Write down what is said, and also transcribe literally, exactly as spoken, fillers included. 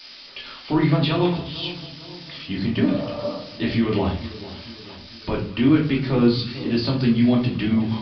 For evangelicals, you can do it if you would like. But do it because it is something you want to do